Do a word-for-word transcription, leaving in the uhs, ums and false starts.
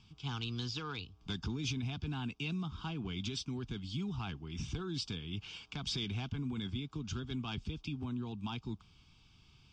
County, Missouri. The collision happened on M Highway just north of U Highway Thursday. Cops say it happened when a vehicle driven by fifty-one-year-old Michael